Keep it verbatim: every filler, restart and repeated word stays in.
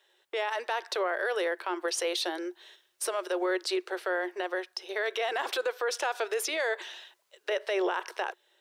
Yeah, and back to our earlier conversation, some of the words you'd prefer never to hear again after the first half of this year, that they lack that